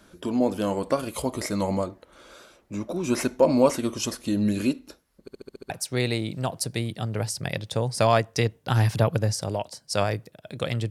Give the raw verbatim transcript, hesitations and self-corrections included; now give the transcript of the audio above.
Tout le monde vient en retard et croit que c'est normal. Du coup, je sais pas, moi, c'est quelque chose qui m'irrite. It's really not to be underestimated at all. So I did, I have dealt with this a lot. So I got injured